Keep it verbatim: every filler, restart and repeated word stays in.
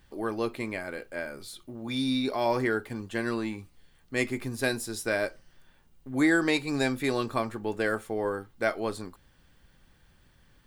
we're looking at it as we all here can generally make a consensus that we're making them feel uncomfortable, therefore that wasn't...